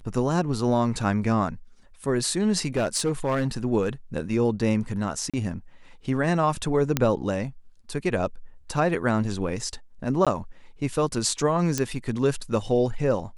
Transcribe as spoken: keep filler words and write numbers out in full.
But the lad was a long time gone, for as soon as he got so far into the wood that the old dame could not see him, he ran off to where the belt lay, took it up, tied it round his waist, and lo, he felt as strong as if he could lift the whole hill.